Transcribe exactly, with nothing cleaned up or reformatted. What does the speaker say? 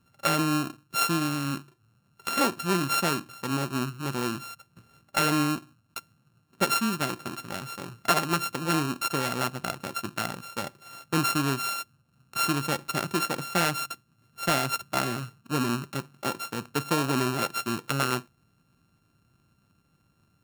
um, to help reshape the modern Middle East. Um, but she's very controversial. I must have one story I love about Betsy Bowles, that when she was, she was at, I think she got the first, first by a woman at Oxford, before women were actually allowed